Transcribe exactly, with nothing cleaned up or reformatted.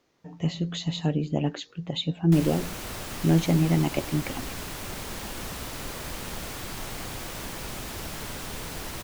Els actes successoris de l'explotació familiar no generen aquest increment.